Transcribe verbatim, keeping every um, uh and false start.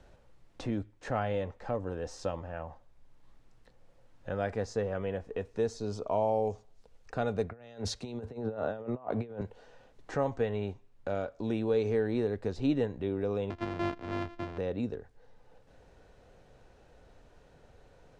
to try and cover this somehow. And like I say, I mean, if, if this is all kind of the grand scheme of things, I'm not giving Trump any uh, leeway here either, because he didn't do really anything with that either.